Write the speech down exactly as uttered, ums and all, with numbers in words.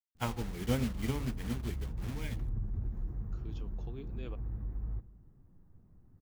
하고 뭐 이런 이런 개념도 이게 없는 거예요. 그죠. 거기 네.